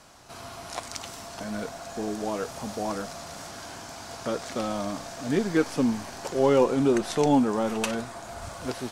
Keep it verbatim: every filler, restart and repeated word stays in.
and it will water, pump water. But uh, I need to get some oil into the cylinder right away. This is